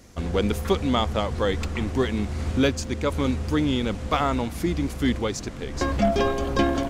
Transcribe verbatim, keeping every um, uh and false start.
When the foot and mouth outbreak in Britain led to the government bringing in a ban on feeding food waste to pigs.